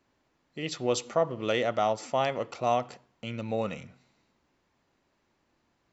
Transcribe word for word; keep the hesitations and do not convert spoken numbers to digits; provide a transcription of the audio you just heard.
It was probably about five o'clock in the morning.